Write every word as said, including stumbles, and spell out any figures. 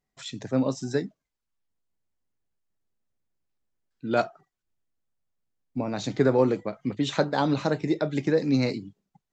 انت فاهم قصدي ازاي؟ لا، ما انا عشان كده بقول لك بقى مفيش حد عامل الحركه دي قبل كده نهائي.